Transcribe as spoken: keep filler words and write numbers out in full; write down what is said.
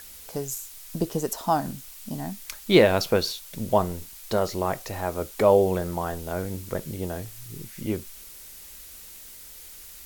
because because it's home, you know. Yeah, I suppose one does like to have a goal in mind, though, and when you know if you